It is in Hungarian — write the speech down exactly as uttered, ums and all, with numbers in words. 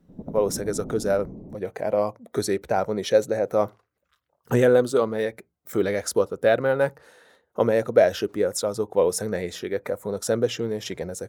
valószínűleg ez a közel, vagy akár a középtávon is ez lehet a, a jellemző, amelyek főleg exportra termelnek, amelyek a belső piacra azok valószínűleg nehézségekkel fognak szembesülni, és igen, ezek